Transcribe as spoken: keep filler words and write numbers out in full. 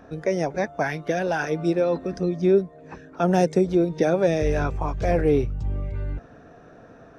Mừng cả nhà các bạn trở lại video của Thu Dương. Hôm nay Thu Dương trở về Fort Erie.